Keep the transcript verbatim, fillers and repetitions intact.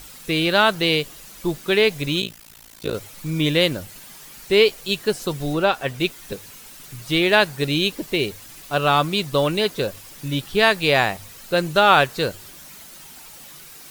तेरां दे टुकड़े ग्रीक च मिले न ते इक सबूरा एडिक्ट जेह्‌ड़ा ग्रीक ते अरामी दौनें च लिखेआ गेआ ऐ, कंधार च